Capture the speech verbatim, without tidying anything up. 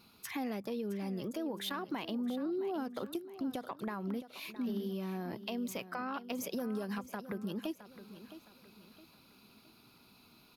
Hay là cho dù là những cái workshop mà em muốn uh, tổ chức cho cộng đồng đi, thì uh, em sẽ có em sẽ dần dần học tập được những cái